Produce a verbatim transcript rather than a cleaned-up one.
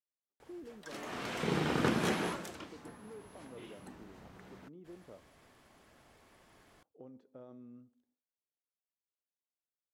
Nie Winter. Und ähm,